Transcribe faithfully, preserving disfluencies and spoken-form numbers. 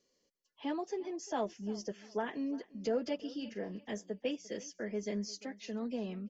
Hamilton himself used a flattened dodecahedron as the basis for his instructional game.